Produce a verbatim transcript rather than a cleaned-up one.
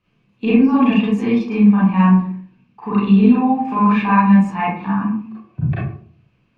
Ebenso unterstütze ich den von Herrn Coelho vorgeschlagenen Zeitplan.